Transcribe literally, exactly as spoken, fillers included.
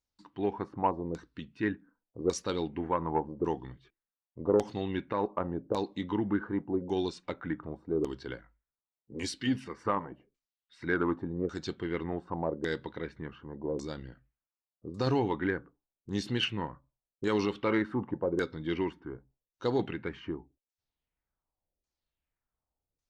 плохо смазанных петель заставил Дуванова вздрогнуть. Грохнул металл о металл, и грубый хриплый голос окликнул следователя. «Не спится, Саныч?» Следователь нехотя повернулся, моргая покрасневшими глазами. «Здорово, Глеб. Не смешно. Я уже вторые сутки подряд на дежурстве. Кого притащил?»